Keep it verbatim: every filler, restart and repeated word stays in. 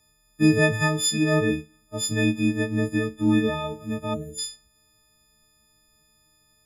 Bydd e'n haws i yrru os wneud i ddefnyddio dwy law yn y banys.